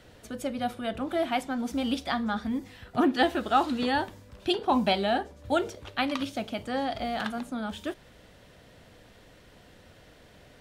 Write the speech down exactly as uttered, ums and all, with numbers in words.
Jetzt wird es ja wieder früher dunkel, heißt man muss mehr Licht anmachen. Und dafür brauchen wir Ping-Pong-Bälle und eine Lichterkette, äh, ansonsten nur noch Stift.